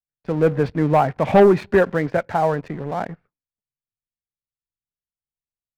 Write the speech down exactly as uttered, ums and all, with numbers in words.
to live this new life. The Holy Spirit brings that power into your life.